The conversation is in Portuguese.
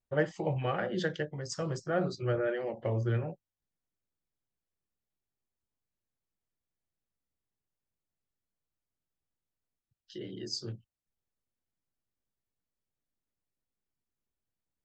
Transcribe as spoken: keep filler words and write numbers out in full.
Vai formar e já quer começar o mestrado? Você não vai dar nenhuma pausa, não? Que isso?